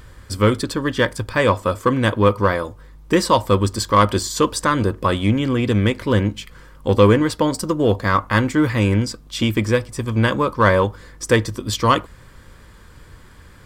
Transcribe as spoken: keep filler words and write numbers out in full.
voted to reject a pay offer from Network Rail. This offer was described as substandard by union leader Mick Lynch, although in response to the walkout, Andrew Haynes, chief executive of Network Rail, stated that the strike